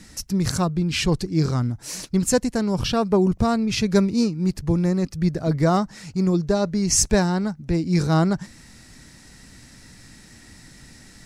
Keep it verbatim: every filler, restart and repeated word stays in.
תמיכה בנשות איראן. נמצאת איתנו עכשיו באולפן מי שגם היא מתבוננת בדאגה. היא נולדה באיספהאן באיראן.